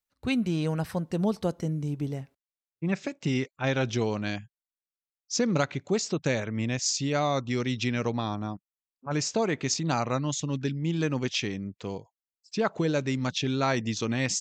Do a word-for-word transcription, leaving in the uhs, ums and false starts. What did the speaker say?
Quindi una fonte molto attendibile. In effetti hai ragione. Sembra che questo termine sia di origine romana, ma le storie che si narrano sono del millenovecento. Sia quella dei macellai disonesti